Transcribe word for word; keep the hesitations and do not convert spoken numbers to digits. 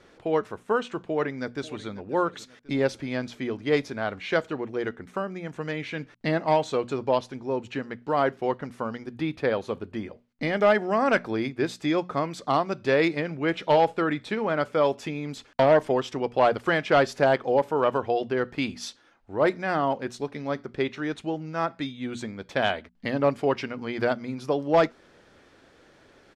report for first reporting that this was in the works. E S P N's Field Yates and Adam Schefter would later confirm the information, and also to the Boston Globe's Jim McBride for confirming the details of the deal. And ironically, this deal comes on the day in which all thirty-two N F L teams are forced to apply the franchise tag or forever hold their peace. Right now, it's looking like the Patriots will not be using the tag, and unfortunately, that means the like